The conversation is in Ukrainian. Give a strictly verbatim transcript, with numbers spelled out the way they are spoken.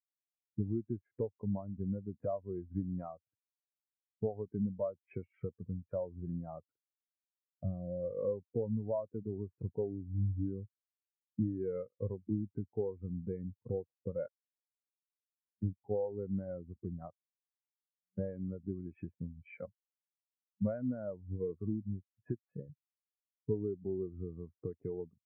Дивитись, хто в команді не дотягує, звільняти. Кого ти не бачиш потенціал, звільняти. Е, планувати довгострокову візію і робити кожен день крок вперед. Ніколи не зупиняти. Не, не дивлячись на що. У мене в грудні місяці, коли були вже жорстокі